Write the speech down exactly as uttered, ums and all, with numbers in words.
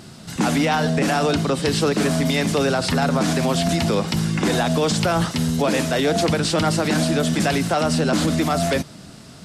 Había alterado el proceso de crecimiento de las larvas de mosquito y en la costa cuarenta y ocho personas habían sido hospitalizadas en las últimas veinte